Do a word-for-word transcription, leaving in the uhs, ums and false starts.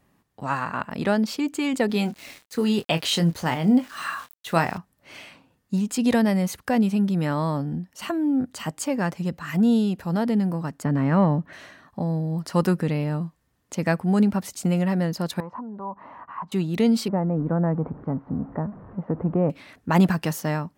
와, 이런 실질적인 소위 액션 플랜. 아, 좋아요. 일찍 일어나는 습관이 생기면 삶 자체가 되게 많이 변화되는 것 같잖아요. 어, 저도 그래요. 제가 굿모닝 팝스 진행을 하면서 저의 삶도 아주 이른 시간에 일어나게 됐지 않습니까? 그래서 되게 많이 바뀌었어요.